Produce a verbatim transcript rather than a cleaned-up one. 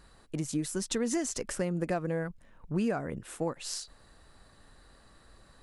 "It is useless to resist," exclaimed the governor. "We are in force."